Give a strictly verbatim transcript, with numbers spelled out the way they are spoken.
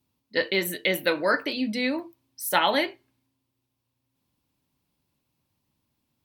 Is, is the work that you do solid?